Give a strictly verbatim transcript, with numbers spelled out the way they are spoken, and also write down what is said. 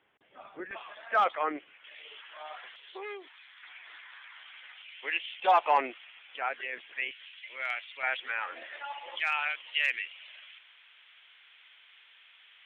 We're just stuck on... We're just stuck on goddamn space. We're at Splash Mountain. God damn it.